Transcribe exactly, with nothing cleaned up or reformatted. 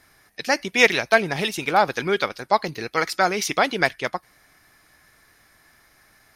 Et Läti piiril ja Tallinna-Helsingi laevadel müüdavatel pakendil poleks peale Eesti pandimärki ja pak-